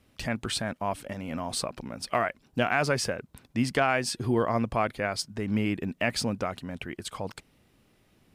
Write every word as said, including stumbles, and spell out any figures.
ten percent off any and all supplements. All right. Now, as I said, these guys who are on the podcast, they made an excellent documentary. It's called